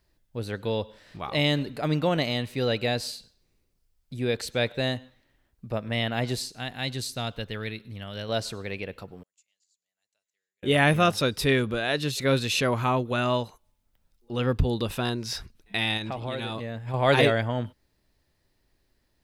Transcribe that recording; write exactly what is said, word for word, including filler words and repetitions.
was their goal. Wow. And, I mean, going to Anfield, I guess you expect that. But, man, I just I, I just thought that they were going to, you know, that Leicester were going to get a couple more chances. Yeah, I thought so, too. But that just goes to show how well Liverpool defends. And, how hard, you know, yeah, how hard they I, are at home.